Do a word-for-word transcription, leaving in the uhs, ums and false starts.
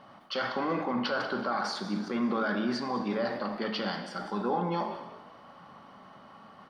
C'è comunque un certo tasso di pendolarismo diretto a Piacenza, Codogno